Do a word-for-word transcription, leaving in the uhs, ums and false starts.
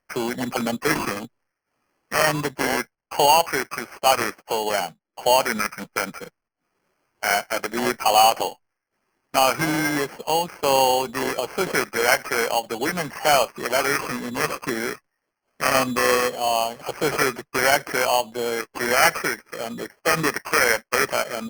to implementation, and the Cooperative Studies Program Coordinating Center uh, at V U Palo Alto. Now, he is also the Associate Director of the Women's Health Evaluation Initiative and the uh, Associate Director of the Geriatrics and Extended Care Data and